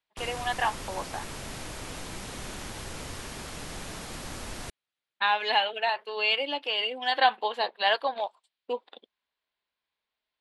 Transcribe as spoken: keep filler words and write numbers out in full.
Eres una tramposa. Habladora, tú eres la que eres una tramposa. Claro, como tú